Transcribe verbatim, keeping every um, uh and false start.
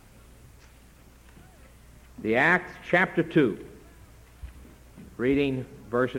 The Acts chapter two, reading verses